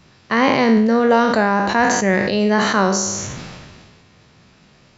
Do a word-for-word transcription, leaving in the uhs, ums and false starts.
I am no longer a partner in the house.